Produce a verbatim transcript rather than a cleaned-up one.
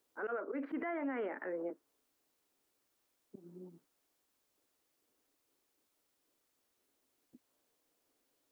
เราแบบอุ๊ยคิดได้ยังไงอะอะไรเงี้ยอืม